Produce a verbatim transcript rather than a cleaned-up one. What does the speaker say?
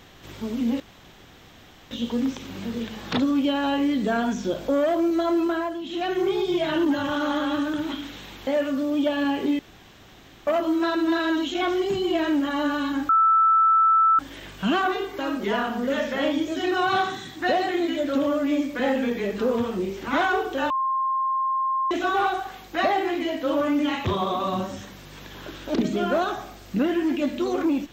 Då jag ju dansar, oh mamma, dice mia, er då jag ju, oh mamma, dice mia, Harta diavolo, feissimo, pergetoris, pergetoris, harta pergetoris, pergetoris, pergetoris,